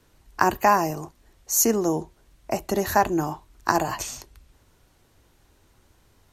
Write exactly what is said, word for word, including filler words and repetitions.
Ar gael, sylw, edrych arno, arall.